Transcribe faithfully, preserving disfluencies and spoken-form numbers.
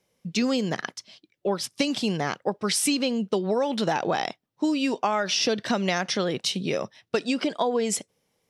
doing that or thinking that or perceiving the world that way. Who you are should come naturally to you, but you can always